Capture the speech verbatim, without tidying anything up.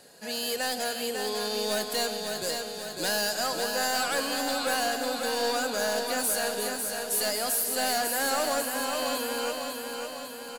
أبي لهب وتب ما أغنى عنه ماله وما كسب سيصلى نارا